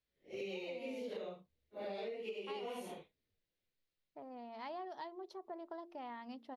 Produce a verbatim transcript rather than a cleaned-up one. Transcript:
Eh, qué sé yo, para ver qué, qué Hay, pasa. eh, hay, al- hay muchas películas que han hecho